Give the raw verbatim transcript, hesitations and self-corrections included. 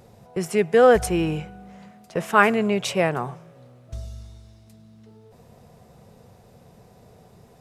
is the ability to find a new channel.